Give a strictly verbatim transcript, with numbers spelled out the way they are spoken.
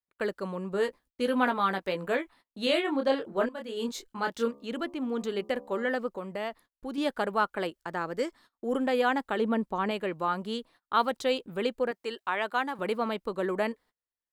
களுக்கு முன்பு திருமணமான பெண்கள் ஏழு முதல் ஒன்பது இன்ச் மற்றும் இருபத்தி மூன்று லிட்டர் கொள்ளளவு கொண்ட புதிய கர்வாக்களை அதாவது உருண்டையான களிமண் பானைகள் வாங்கி அவற்றை வெளிப்புறத்தில் அழகான வடிவமைப்புகளுடன்